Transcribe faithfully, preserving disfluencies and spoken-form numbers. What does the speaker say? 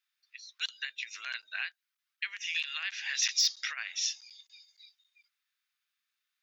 It's good that you've learned that. Everything in life has its price.